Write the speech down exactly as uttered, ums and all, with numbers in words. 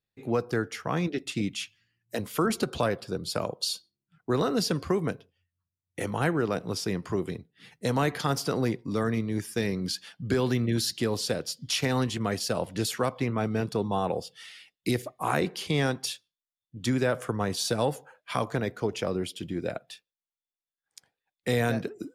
what they're trying to teach and first apply it to themselves. Relentless improvement. Am I relentlessly improving? Am I constantly learning new things, building new skill sets, challenging myself, disrupting my mental models? If I can't do that for myself, how can I coach others to do that? And that,